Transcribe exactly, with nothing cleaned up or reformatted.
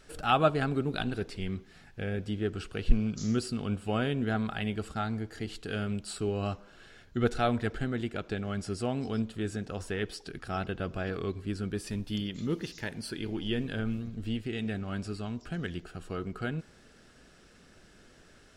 Aber wir haben genug andere Themen, äh, die wir besprechen müssen und wollen. Wir haben einige Fragen gekriegt ähm, zur Übertragung der Premier League ab der neuen Saison und wir sind auch selbst gerade dabei, irgendwie so ein bisschen die Möglichkeiten zu eruieren, ähm, wie wir in der neuen Saison Premier League verfolgen können.